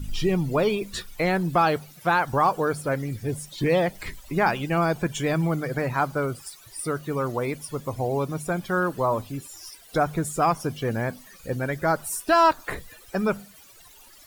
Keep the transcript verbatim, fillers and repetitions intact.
gym weight, and by fat bratwurst, I mean his chick. Yeah, you know, at the gym when they have those circular weights with the hole in the center, well, he stuck his sausage in it, and then it got stuck, and the